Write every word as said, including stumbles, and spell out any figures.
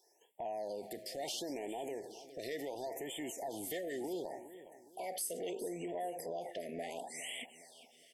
Uh, depression and other behavioral health issues are very real. Absolutely, you are correct on that.